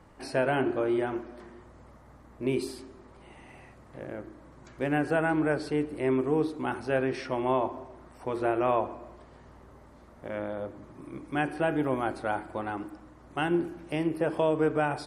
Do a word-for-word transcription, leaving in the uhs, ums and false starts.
سرانگاهی هم نیست. به نظرم رسید امروز محضر شما فضلا مطلبی رو مطرح کنم. من انتخاب بحث